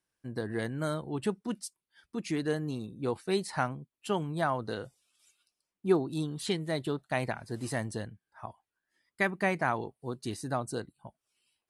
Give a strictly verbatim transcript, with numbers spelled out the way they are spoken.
的人呢，我就不不觉得你有非常重要的诱因，现在就该打这第三针。好，该不该打我我解释到这里吼。